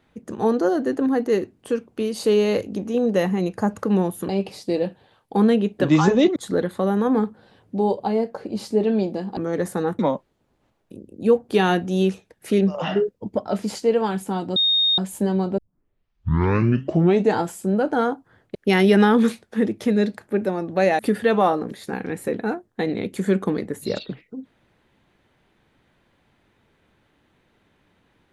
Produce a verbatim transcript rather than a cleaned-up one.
Gittim. Onda da dedim hadi Türk bir şeye gideyim de hani katkım olsun ayak işleri. Ona gittim. Dizi değil mi Ayakkabıcıları falan ama bu ayak işleri miydi? Böyle sanat. o? Yok ya değil. Film. Bu afişleri var sağda sinemada. Yani komedi aslında da yani yanağımın böyle kenarı kıpırdamadı. Bayağı küfre bağlamışlar mesela. Hani küfür komedisi yapmış.